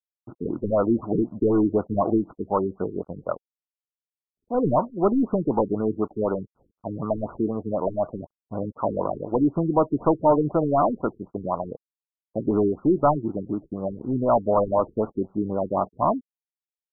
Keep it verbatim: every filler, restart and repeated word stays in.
You're going to at least wait days, if not weeks, before you figure things out. I don't know. What do you think about the news reporting on the mass shootings in Atlanta and in Colorado? What do you think about the so-called internal analysis system on it? Thank you for your feedback. You can reach me on email, boy mark fifty at gmail dot com.